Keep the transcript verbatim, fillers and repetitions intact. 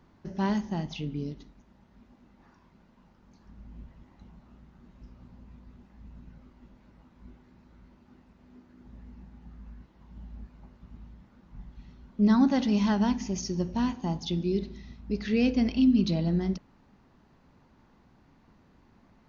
the path attribute. Now that we have access to the path attribute, we create an image element